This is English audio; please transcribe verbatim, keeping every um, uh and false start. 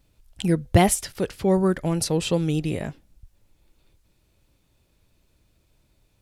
your best foot forward on social media.